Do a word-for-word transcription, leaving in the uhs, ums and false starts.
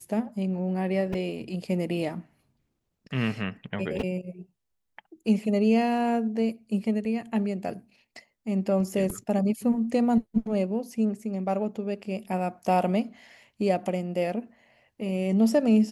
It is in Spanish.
está en un área de ingeniería. Ujú, ok. eh, ingeniería de ingeniería ambiental. Entiendo. Entonces, para mí fue un tema nuevo, sin, sin embargo, tuve que adaptarme y aprender. Eh, no se me hizo